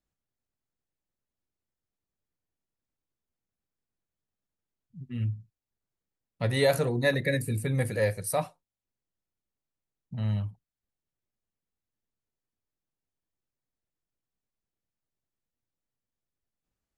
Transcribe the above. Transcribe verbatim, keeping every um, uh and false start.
امم. ما دي اخر اغنيه اللي كانت في الفيلم في الاخر، صح؟ امم.